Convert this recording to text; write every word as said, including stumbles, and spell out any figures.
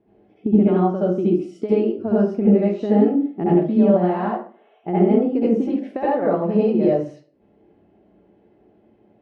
He can also seek state post-conviction and appeal that, and then he can seek federal habeas